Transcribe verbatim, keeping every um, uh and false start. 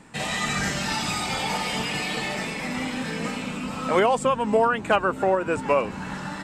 And we also have a mooring cover for this boat.